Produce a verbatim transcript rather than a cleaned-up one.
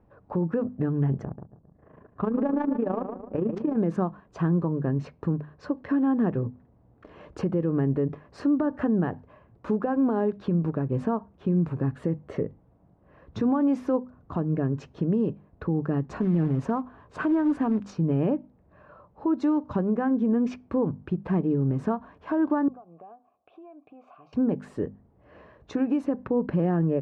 고급 명란젓. 건강한 기업 에이치엠에서 장건강식품 속 편한 하루. 제대로 만든 순박한 맛 부각마을 김부각에서 김부각 세트. 주머니 속 건강지킴이 도가 천년에서 산양삼 진액. 호주 건강기능식품 비타리움에서 혈관건강 피엠피 사십 맥스. 줄기세포 배양액